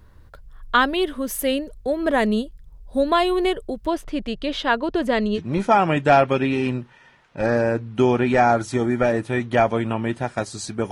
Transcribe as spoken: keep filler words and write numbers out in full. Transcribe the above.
امیر حسین عمرانی হুমায়ুনের উপস্থিতিকে স্বাগত জানিয়ে می‌فرمایید درباره این دوره ارزیابی و اعطای گواهینامه تخصصی به